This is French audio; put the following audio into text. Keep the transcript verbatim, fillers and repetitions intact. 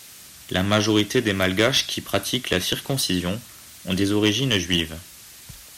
La majorité des Malgaches qui pratiquent la circoncision ont des origines juives.